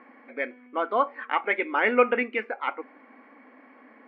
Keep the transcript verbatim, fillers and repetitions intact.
থাকবেন, নয়তো আপনাকে মানি লন্ডারিং কেসে আটক